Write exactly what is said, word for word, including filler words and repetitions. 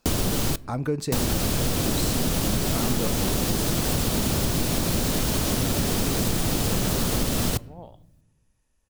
I'm going to round up.